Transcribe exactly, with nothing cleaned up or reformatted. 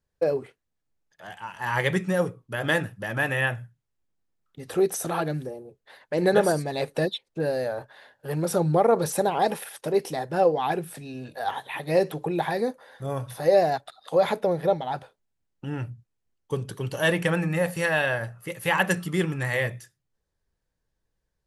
قوي. ع- عجبتني قوي بامانه بامانه يعني. ديترويت الصراحه جامده يعني، مع ان انا ما بس ما لعبتهاش آه، غير مثلا مره، بس انا عارف طريقه لعبها وعارف ال- الحاجات وكل حاجه، اه. فهي قويه حتى من غير ما العبها. امم كنت كنت قاري كمان ان هي فيها في- فيها عدد كبير من النهايات.